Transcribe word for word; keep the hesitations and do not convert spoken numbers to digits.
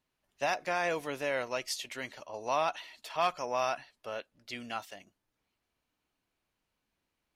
That guy over there likes to drink a lot, talk a lot, but do nothing.